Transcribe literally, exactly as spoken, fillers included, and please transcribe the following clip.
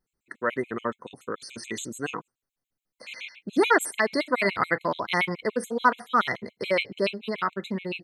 writing an article for Associations Now. Yes, I did write an article, and it was a lot of fun. It gave me an opportunity